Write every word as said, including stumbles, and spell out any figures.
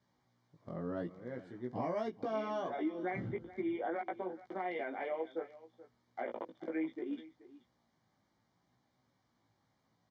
Alright. Oh, yeah, sige po. Alright. Uh, in uh, nineteen fifty, a lot of Kasayan, I also, I also raised the issue